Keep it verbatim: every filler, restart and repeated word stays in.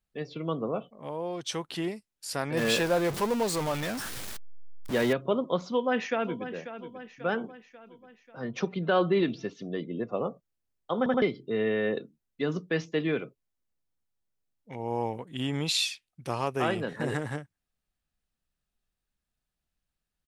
Enstrüman da var. Oo, çok iyi. Seninle bir Ee, şeyler yapalım o zaman ya. Ya yapalım. Asıl olay şu abi bir de. Ben hani çok iddialı değilim sesimle ilgili falan. Ama şey, e, yazıp besteliyorum. Oo, iyiymiş. Daha da iyi. Aynen hani